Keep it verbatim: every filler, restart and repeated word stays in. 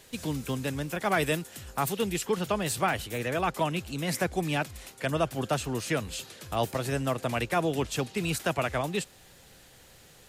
i contundent, mentre que Biden ha fot un discurs de to més baix, gairebé lacònic i més de comiat que no de portar solucions. El president nord-americà ha volgut ser optimista per acabar un discurs